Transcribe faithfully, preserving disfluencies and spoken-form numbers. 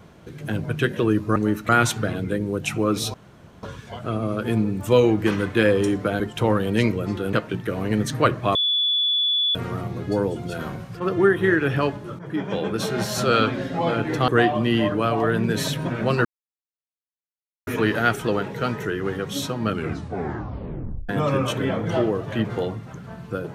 and particularly brainwave brass banding, which was uh, in vogue in the day back in Victorian England, and kept it going, and it's quite popular around the world now. Well, we're here to help people. This is uh, a time of great need. While we're in this wonderfully affluent country, we have so many advantaged and poor people that